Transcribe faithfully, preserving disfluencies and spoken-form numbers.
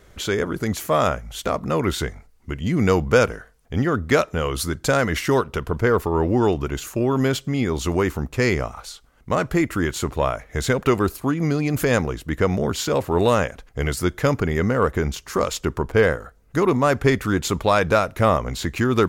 Say everything's fine, stop noticing. But you know better. And your gut knows that time is short to prepare for a world that is four missed meals away from chaos. My Patriot Supply has helped over three million families become more self-reliant and is the company Americans trust to prepare. Go to my patriot supply dot com and secure their